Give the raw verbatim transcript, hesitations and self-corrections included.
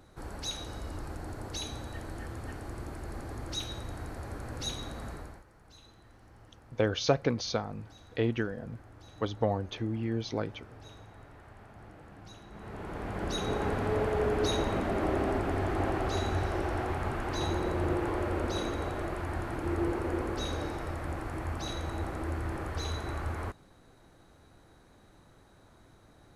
Their second son, Adrian, was born two years later.